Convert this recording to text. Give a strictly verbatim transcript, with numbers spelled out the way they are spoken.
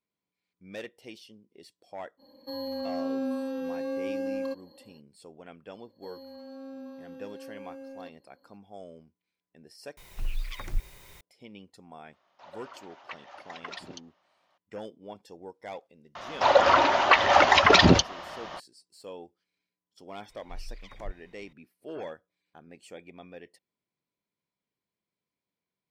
meditation is part of my daily routine. So when I'm done with work and I'm done with training my clients, I come home, and the second tending to my virtual clients who don't want to work out in the gym services. So so when I start my second part of the day, before I make sure I get my meditation